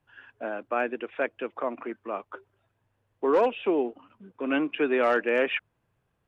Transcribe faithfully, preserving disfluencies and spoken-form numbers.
uh, by the defective concrete block. We're also going into the Ardèche